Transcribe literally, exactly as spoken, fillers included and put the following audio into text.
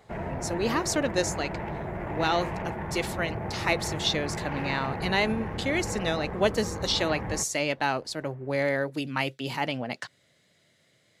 So we have sort of this like wealth of different types of shows coming out. And I'm curious to know, like, what does a show like this say about sort of where we might be heading when it comes